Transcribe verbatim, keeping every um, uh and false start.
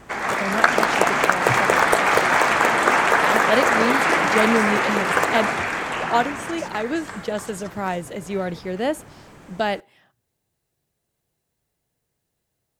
Let it mean genuinely amazing. And honestly, I was just as surprised as you are to hear this, but